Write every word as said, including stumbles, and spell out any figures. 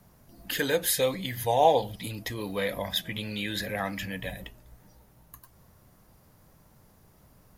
Calypso evolved into a way of spreading news around Trinidad.